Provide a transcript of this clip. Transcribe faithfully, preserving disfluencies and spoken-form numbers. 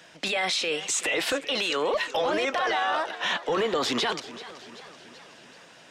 Bien chez Steph et Léo, on n'est pas là. On est dans une jardinière.